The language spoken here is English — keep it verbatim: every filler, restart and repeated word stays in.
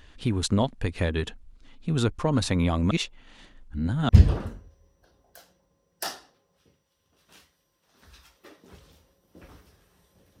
He was not pig-headed. He was a promising young man. Now...